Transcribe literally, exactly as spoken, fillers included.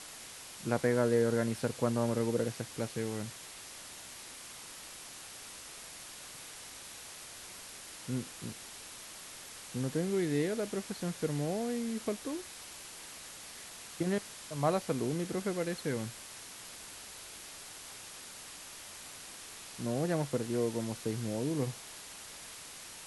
la pega de organizar cuándo vamos a recuperar esas clases, weón. No tengo idea, la profe se enfermó y faltó. Tiene mala salud mi profe, parece, weón. No, ya hemos perdido como seis módulos.